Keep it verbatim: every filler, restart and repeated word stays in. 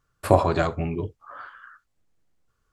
富豪家工作。